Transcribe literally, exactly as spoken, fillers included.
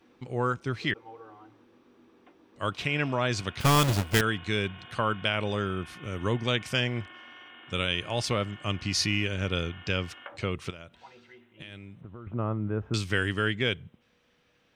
or they're here. Arcanum Rise of Akan is a very good card battler uh, roguelike thing that I also have on P C. I had a dev code for that. And the version on this is very, very good.